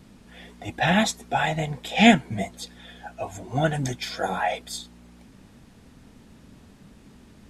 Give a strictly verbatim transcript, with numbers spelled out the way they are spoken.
They passed by the encampment of one of the tribes.